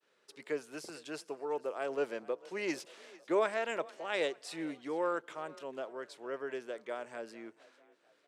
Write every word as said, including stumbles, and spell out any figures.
because this is just the world that I live in. But please go ahead and apply it to your continental networks, wherever it is that God has you